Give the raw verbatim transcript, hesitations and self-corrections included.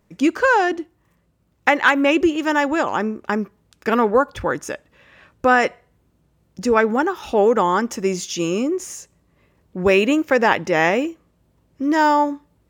You could, and I maybe even I will. I'm I'm going to work towards it. But do I want to hold on to these jeans waiting for that day? No,